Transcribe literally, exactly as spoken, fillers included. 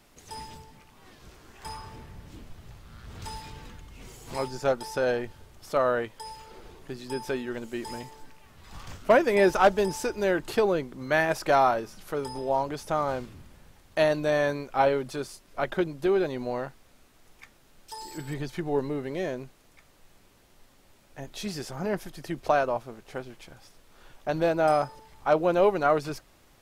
I'll just have to say sorry, because you did say you were going to beat me. Funny thing is, I've been sitting there killing mass guys for the longest time, and then I would just I couldn't do it anymore because people were moving in. And Jesus, one hundred fifty-two plat off of a treasure chest. And then uh, I went over and I was just